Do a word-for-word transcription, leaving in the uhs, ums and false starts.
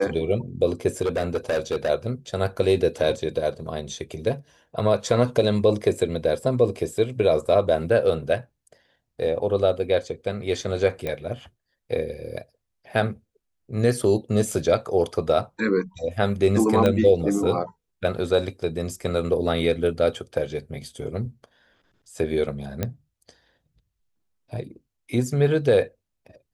hatırlıyorum. Balıkesir'i ben de tercih ederdim. Çanakkale'yi de tercih ederdim aynı şekilde. Ama Çanakkale mi Balıkesir mi dersen Balıkesir biraz daha bende önde. E, oralarda gerçekten yaşanacak yerler. E, hem ne soğuk ne sıcak ortada. Evet. E, hem deniz ılıman kenarında bir iklimi olması. var. Ben özellikle deniz kenarında olan yerleri daha çok tercih etmek istiyorum. Seviyorum yani. Ha, İzmir'i de